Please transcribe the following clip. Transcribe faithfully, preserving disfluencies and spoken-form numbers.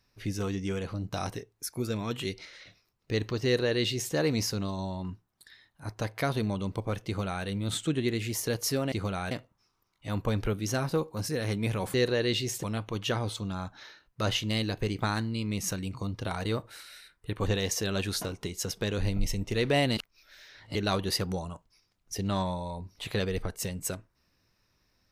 episodio di Ore Contate. Scusa, ma oggi per poter registrare mi sono attaccato in modo un po' particolare. Il mio studio di registrazione particolare è un po' improvvisato. Considera che il microfono per registrare è appoggiato su una bacinella per i panni messa all'incontrario per poter essere alla giusta altezza. Spero che mi sentirei bene e l'audio sia buono, se no cercherò di avere pazienza.